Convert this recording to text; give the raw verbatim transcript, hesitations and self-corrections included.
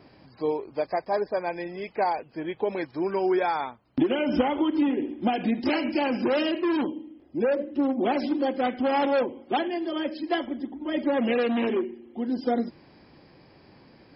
dzakatarisana nenyika dziri kwedzinouya. Ndinoziva kuti madistractors edu netubwasvikata twavo vanenge vachida kuti kumboita mheremhere kuti